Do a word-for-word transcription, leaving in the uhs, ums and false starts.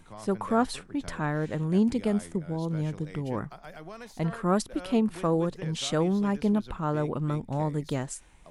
So Crofts retired and leaned against the wall near the door, and Cross became forward and shone like an Apollo among all the guests.